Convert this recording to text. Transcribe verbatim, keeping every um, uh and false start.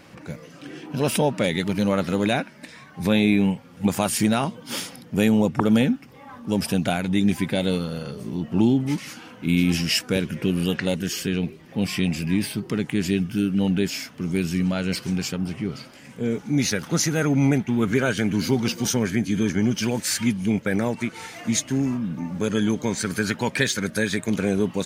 Okay. Em relação ao P E G, é continuar a trabalhar. Vem uma fase final, vem um apuramento. Vamos tentar dignificar uh, o clube e espero que todos os atletas sejam conscientes disso para que a gente não deixe, por vezes, imagens como deixamos aqui hoje. Uh, Mister, considera o momento, a viragem do jogo, a expulsão aos vinte e dois minutos, logo seguido de um penalti. Isto baralhou com certeza qualquer estratégia que um treinador possa